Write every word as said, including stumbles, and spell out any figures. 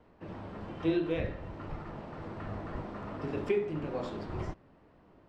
Till where? Till the fifth intercostal space.